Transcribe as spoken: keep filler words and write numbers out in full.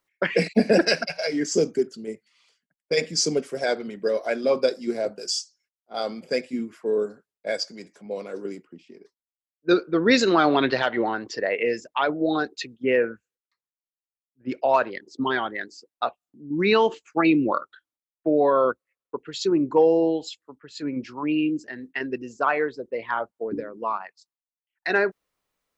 You're so good to me. Thank you so much for having me, bro. I love that you have this. Um, thank you for asking me to come on. I really appreciate it. The, the reason why I wanted to have you on today is I want to give the audience, my audience, a real framework for for pursuing goals, for pursuing dreams, and, and the desires that they have for their lives. And I